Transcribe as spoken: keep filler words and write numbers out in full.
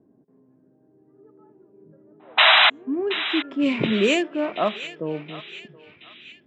мультики лего автобус